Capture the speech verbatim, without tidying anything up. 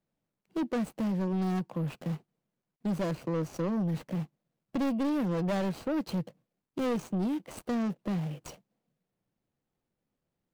и поставил на окошко. Зашло солнышко, пригрело горшочек, и снег стал таять.